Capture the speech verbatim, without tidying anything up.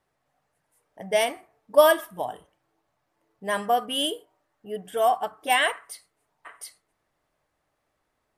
Then golf ball. Number B, you draw a cat.